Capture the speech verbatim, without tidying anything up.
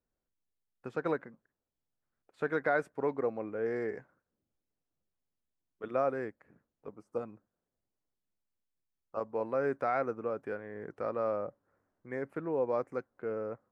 انت شكلك شكلك عايز بروجرام ولا ايه؟ بالله عليك. طب استنى. طب والله تعالى دلوقتي، يعني تعالى نقفل وابعت لك.